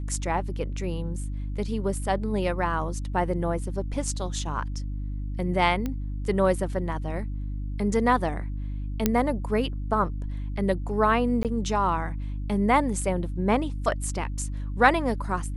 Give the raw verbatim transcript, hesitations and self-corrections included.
extravagant dreams that he was suddenly aroused by the noise of a pistol shot, and then the noise of another, and another, and then a great bump and a grinding jar, and then the sound of many footsteps running across